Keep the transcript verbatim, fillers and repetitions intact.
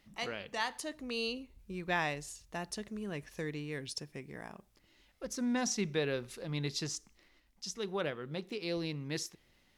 And right. that took me, you guys, that took me like thirty years to figure out. It's a messy bit of, I mean, it's just, just like whatever. Make the alien miss.